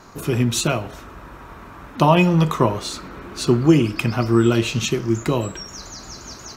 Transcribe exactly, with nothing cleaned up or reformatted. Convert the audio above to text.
for himself, dying on the cross so we can have a relationship with God.